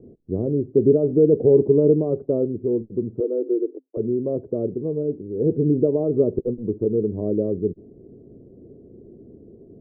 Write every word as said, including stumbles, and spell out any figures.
Yani işte biraz böyle korkularımı aktarmış oldum sana, böyle paniğimi aktardım ama hepimizde var zaten bu sanırım halihazırda.